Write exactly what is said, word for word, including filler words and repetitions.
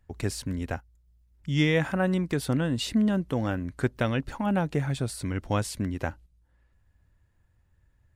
좋겠습니다. 이에 하나님께서는 십 년 동안 그 땅을 평안하게 하셨음을 보았습니다.